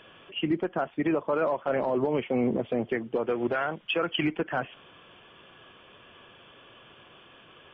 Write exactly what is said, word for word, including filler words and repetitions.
کلیپ تصویری داخل آخرین آلبومشون مثلا که داده بودن، چرا کلیپ تصویری